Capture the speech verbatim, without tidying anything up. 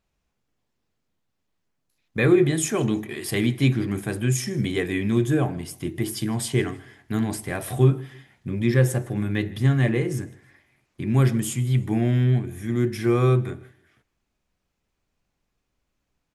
Ben oui, bien sûr, donc euh, ça a évité que je me fasse dessus, mais il y avait une odeur, mais c'était pestilentiel, hein. Non, non, c'était affreux. Donc déjà, ça pour me mettre bien à l'aise. Et moi, je me suis dit, bon, vu le job,